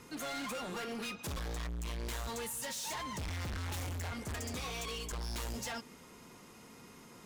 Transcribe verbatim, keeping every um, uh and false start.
Boom boom when we pull up, you know it's a shutdown. 깜판내리고 문장